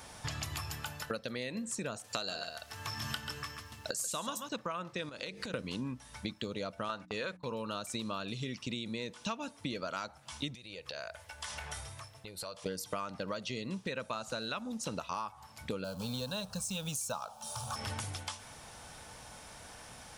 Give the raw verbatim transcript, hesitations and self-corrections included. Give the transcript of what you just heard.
ප්‍රථමයෙන් සිරස්තල සමස්ත ප්‍රාන්තයම එක් කරමින් වික්ටෝරියා ප්‍රාන්තය කොරෝනා සීමා ලිහිල් කිරීමේ තවත් පියවරක් ඉදිරියට. නිව් සවුත් වේල්ස් ප්‍රාන්ත රජයෙන් පෙර පාසල් ළමුන් සඳහා ඩොලර් මිලියන එකසිය විස්සක්.